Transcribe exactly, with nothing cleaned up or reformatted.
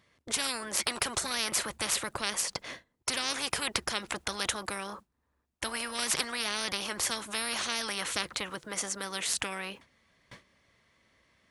Jones, in compliance with this request, did all he could to comfort the little girl, though he was in reality himself very highly affected with Missus Miller's story.